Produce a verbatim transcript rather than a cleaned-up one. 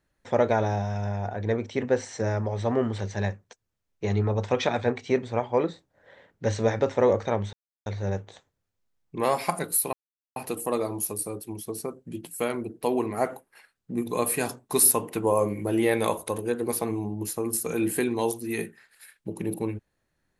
بتفرج على اجنبي كتير، بس معظمهم مسلسلات. يعني ما بتفرجش على افلام كتير بصراحه خالص، بس بحب اتفرج اكتر على مسلسلات. ما حقك الصراحة تتفرج على المسلسلات المسلسلات بتفهم بتطول معاك، بيبقى فيها قصة بتبقى مليانة أكتر، غير مثلا مسلسل الفيلم قصدي ممكن يكون